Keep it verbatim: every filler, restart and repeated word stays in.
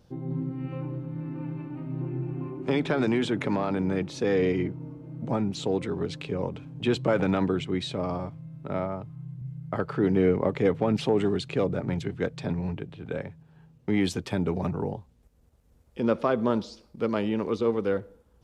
Anytime the news would come on and they'd say one soldier was killed, just by the numbers we saw, uh, our crew knew, okay, if one soldier was killed, that means we've got ten wounded today. We use the ten to one rule. In the five months that my unit was over there,